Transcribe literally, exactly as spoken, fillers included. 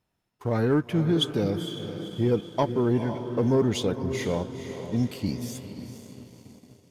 Prior to his death, he had operated a motorcycle shop in Keith.